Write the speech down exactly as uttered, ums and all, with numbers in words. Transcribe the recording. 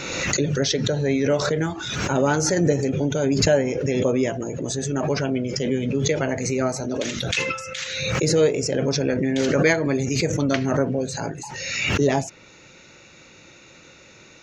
que los proyectos de hidrógeno avancen desde el punto de vista de, del gobierno, digamos, es un apoyo al Ministerio de Industria para que siga avanzando con estos temas. Eso es el apoyo de la Unión Europea, como les dije, fondos no reembolsables. Las